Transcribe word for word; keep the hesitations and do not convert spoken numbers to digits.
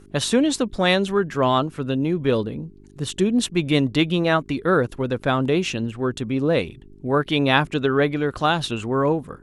As soon as the plans were drawn for the new building, the students began digging out the earth where the foundations were to be laid, working after the regular classes were over.